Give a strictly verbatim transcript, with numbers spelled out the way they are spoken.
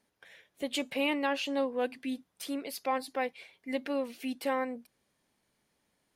The Japan national rugby team is sponsored by Lipovitan.